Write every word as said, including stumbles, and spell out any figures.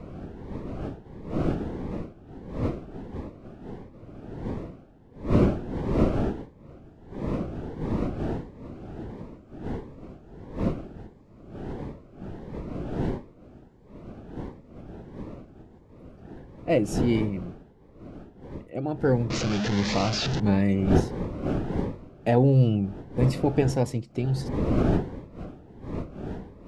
É, se é uma pergunta também que eu me faço, mas é um. Antes se for pensar assim que tem um